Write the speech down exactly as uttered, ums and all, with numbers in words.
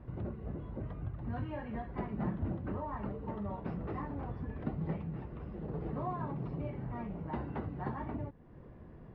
乗り降りの際はドア横のボタンをチェックして、ドアを閉める際には周りの